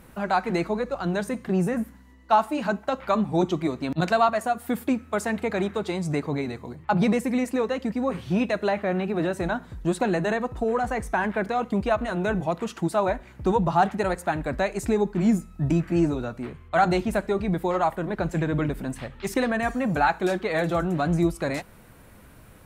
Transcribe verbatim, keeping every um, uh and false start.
हटा के देखोगे तो अंदर से क्रीजेस काफी हद तक कम हो चुकी होती है, मतलब आप ऐसा पचास परसेंट के करीब तो चेंज देखोगे ही देखोगे। अब ये बेसिकली इसलिए होता है क्योंकि वो हीट अप्लाई करने की वजह से ना जो उसका लेदर है वो थोड़ा सा एक्सपैंड करता है, और क्योंकि आपने अंदर बहुत कुछ ठूसा हुआ है तो वो बाहर की तरफ एक्सपैंड करता है, इसलिए वो क्रीज डिक्रीज हो जाती है। और आप देख ही सकते हो कि बिफोर और आफ्टर में कंसिडरेबल डिफरेंस है। इसके लिए मैंने अपने ब्लैक कलर के एयर जॉर्डन वंस यूज करे हैं।